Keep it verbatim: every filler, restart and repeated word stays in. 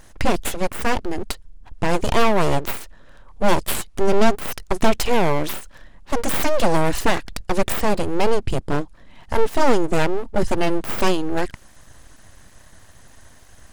pitch of excitement by the Allies, which, in the midst of their terrors, had the singular effect of exciting many people and filling them with an insane recklessness.